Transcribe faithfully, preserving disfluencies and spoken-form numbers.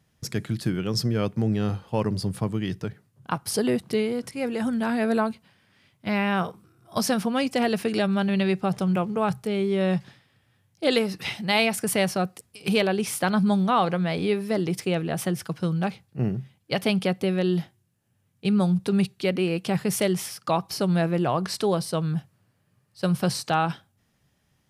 kulturen som gör att många har dem som favoriter. Absolut, det är trevliga hundar överlag. Eh, och sen får man ju inte heller förglömma nu när vi pratar om dem då att det är ju, eller nej jag ska säga så att hela listan, att många av dem är ju väldigt trevliga sällskapshundar. Mm. Jag tänker att det är väl i mångt och mycket det är kanske sällskap som överlag står som, som första